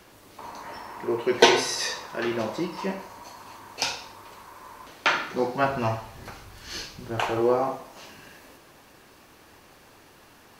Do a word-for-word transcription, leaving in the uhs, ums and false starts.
l'autre cuisse à l'identique. Donc maintenant, il va falloir